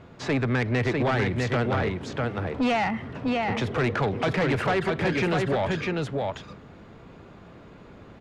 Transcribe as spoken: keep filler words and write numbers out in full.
See the magnetic See waves, the magnetic don't waves, they? don't they? Yeah, yeah. Which is pretty cool. Okay, your favourite pigeon is what? Pigeon is what?